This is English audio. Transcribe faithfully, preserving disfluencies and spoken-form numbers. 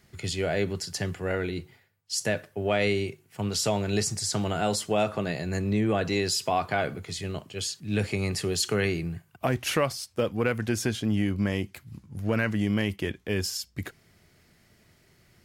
because you're able to temporarily step away from the song and listen to someone else work on it, and then new ideas spark out because you're not just looking into a screen. I trust that whatever decision you make, whenever you make it, is because